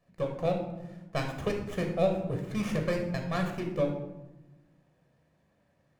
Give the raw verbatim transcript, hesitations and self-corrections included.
dot com. That's twenty percent off with free shipping at manscaped dot com.